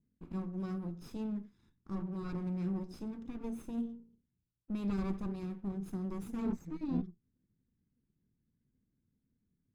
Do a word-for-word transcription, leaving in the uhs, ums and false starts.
alguma rotina, alguma hora na minha rotina, para ver se melhora também a condição da saúde. É isso aí.